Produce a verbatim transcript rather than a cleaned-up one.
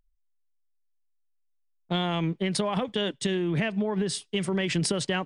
Um, and so I hope to to have more of this information sussed out